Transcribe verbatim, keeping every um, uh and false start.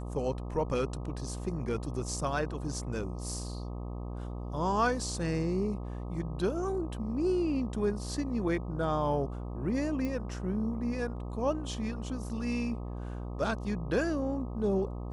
thought proper to put his finger to the side of his nose. "I say, you don't mean to insinuate now, really and truly and conscientiously, that you don't know